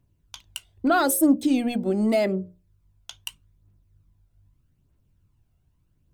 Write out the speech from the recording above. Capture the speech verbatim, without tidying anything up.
Nọọsụ nke iri bụ nne m.